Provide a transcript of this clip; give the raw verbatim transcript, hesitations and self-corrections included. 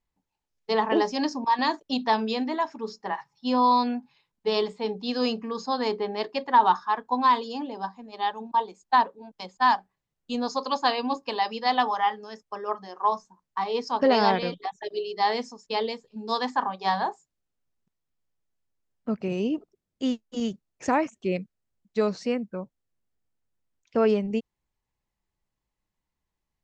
de las relaciones humanas y también de la frustración, del sentido incluso de tener que trabajar con alguien, le va a generar un malestar, un pesar. Y nosotros sabemos que la vida laboral no es color de rosa. A eso agrégale claro. las habilidades sociales no desarrolladas. Ok, y, y ¿sabes qué? Yo siento que hoy en día